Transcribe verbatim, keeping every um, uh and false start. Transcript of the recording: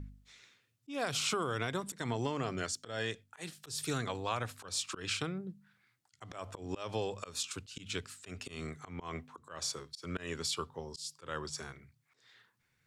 Yeah, sure. And I don't think I'm alone on this, but I, I was feeling a lot of frustration about the level of strategic thinking among progressives in many of the circles that I was in.